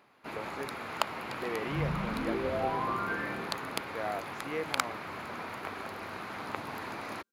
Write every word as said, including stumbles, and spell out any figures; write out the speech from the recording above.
Entonces debería cambiar. O sea, sí hemos